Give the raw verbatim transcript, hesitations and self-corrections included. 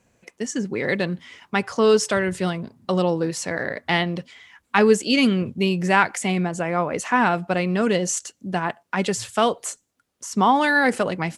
this is weird. And my clothes started feeling a little looser, and I was eating the exact same as I always have, but I noticed that I just felt smaller. I felt like my